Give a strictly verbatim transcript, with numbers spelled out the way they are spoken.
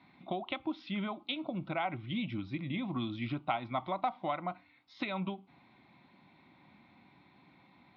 que é possível encontrar vídeos e livros digitais na plataforma, sendo